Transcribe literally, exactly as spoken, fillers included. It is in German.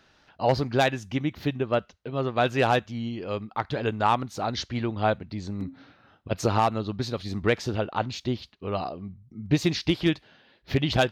auch so ein kleines Gimmick finde, was immer so, weil sie halt die ähm, aktuelle Namensanspielung halt mit diesem, was sie haben, so ein bisschen auf diesen Brexit halt ansticht oder ein bisschen stichelt, finde ich halt